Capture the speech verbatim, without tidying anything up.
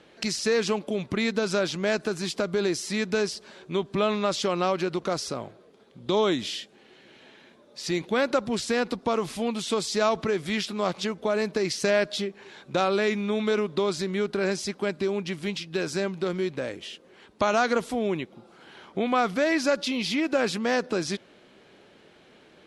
que sejam cumpridas as metas estabelecidas no Plano Nacional de Educação. Dois, cinquenta por cento para o Fundo Social previsto no artigo quarenta e sete da Lei número doze mil trezentos e cinquenta e um, de vinte de dezembro de dois mil e dez. Parágrafo único. Uma vez atingidas as metas